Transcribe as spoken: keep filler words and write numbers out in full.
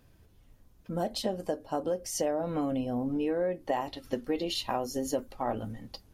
Much of the public ceremonial mirrored that of the British Houses of Parliament.